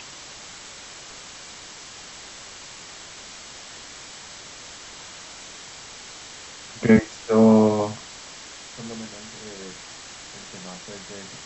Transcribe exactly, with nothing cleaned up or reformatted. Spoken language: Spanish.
Que he visto cuando me enamoré del tema pues, de